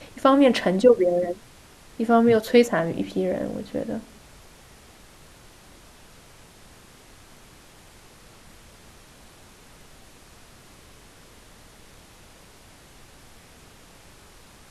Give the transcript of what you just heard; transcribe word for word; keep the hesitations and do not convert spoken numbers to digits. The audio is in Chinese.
一方面成就别人，一方面又摧残一批人。我觉得，